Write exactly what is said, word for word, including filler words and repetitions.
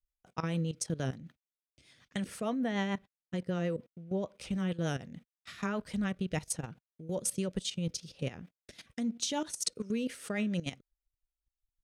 I need to learn. And from there, I go, what can I learn? How can I be better? What's the opportunity here? And just reframing it.